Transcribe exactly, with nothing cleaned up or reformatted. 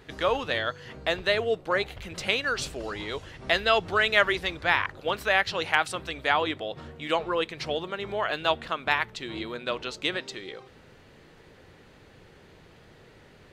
go there, and they will break containers for you, and they'll bring everything back. Once they actually have something valuable, you don't really control them anymore, and they'll come back to you, and they'll just give it to you.